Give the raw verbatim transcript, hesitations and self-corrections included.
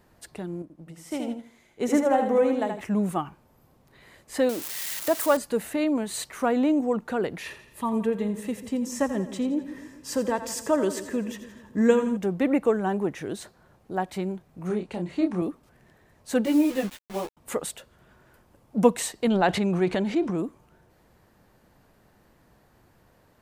can be seen, is in a library like Louvain. So that was the famous trilingual college founded in fifteen seventeen so that scholars could learn the biblical languages, Latin, Greek, and Hebrew. So they needed, well, first, books in Latin, Greek, and Hebrew.